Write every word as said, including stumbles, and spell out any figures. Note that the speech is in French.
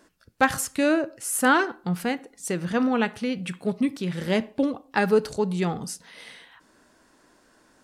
Parce que ça, en fait, c'est vraiment la clé du contenu qui répond à votre audience.